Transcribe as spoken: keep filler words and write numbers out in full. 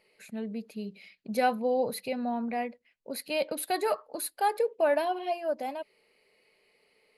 emotional भी थी, जब वो उसके मॉम डैड उसके उसका जो उसका जो बड़ा भाई होता है ना,